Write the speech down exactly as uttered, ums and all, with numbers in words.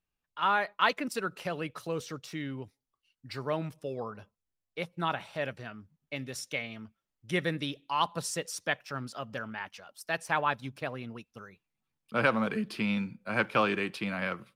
I I consider Kelly closer to Jerome Ford, if not ahead of him in this game, given the opposite spectrums of their matchups. That's how I view Kelly in week three. I have him at eighteen. I have Kelly at eighteen. I have